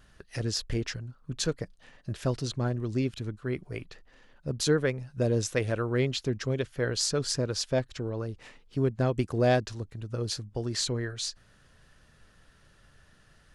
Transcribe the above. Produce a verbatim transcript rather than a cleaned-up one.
at his patron, who took it, and felt his mind relieved of a great weight, observing that as they had arranged their joint affairs so satisfactorily, he would now be glad to look into those of Bully Sawyer's.